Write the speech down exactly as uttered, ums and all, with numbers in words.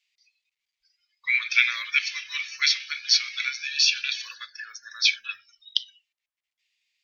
Como entrenador de fútbol fue supervisor de las divisiones formativas de Nacional.